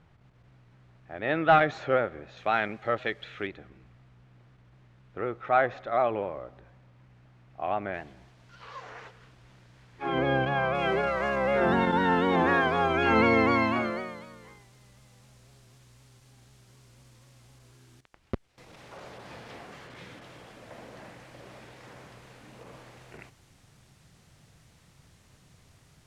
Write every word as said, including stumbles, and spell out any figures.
and in thy service find perfect freedom. Through Christ our Lord. Amen.